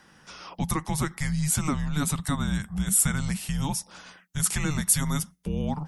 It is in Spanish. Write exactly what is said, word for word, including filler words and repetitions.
Otra cosa que dice la Biblia acerca de, de ser elegidos es que la elección es por